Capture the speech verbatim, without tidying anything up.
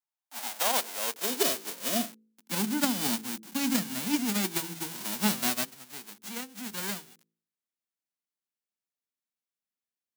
到底要推荐我，要知道我会推荐哪几位英雄好汉来完成这个艰巨的任务。